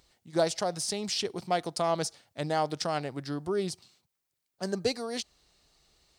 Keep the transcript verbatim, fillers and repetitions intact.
You guys tried the same shit with Michael Thomas, and now they're trying it with Drew Brees. And the bigger issue